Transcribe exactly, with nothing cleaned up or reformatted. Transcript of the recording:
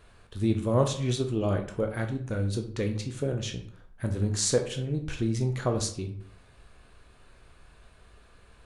To the advantages of light were added those of dainty furnishing and an exceptionally pleasing colour scheme.